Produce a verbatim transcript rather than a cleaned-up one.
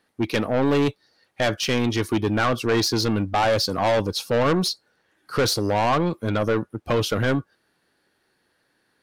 We can only have change if we denounce racism and bias in all of its forms. Chris Long, another post from him,